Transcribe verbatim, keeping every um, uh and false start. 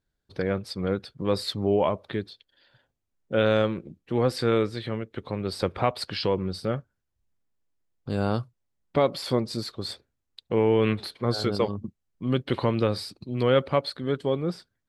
der ganzen Welt, was wo abgeht. Ähm, du hast ja sicher mitbekommen, dass der Papst gestorben ist, ne? Ja, Papst Franziskus. Und hast ja, du jetzt auch genau. mitbekommen, dass ein neuer Papst gewählt worden ist?